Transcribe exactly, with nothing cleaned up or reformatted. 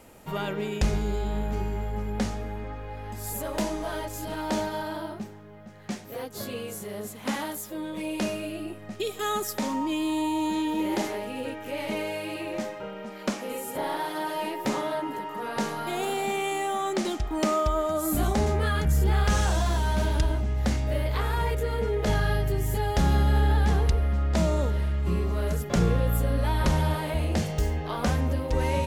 So much love that Jesus has for me. He has for me. That He gave His life on the cross. Hey, on the cross. So much love that I do not deserve. Oh, He was brutalized on the way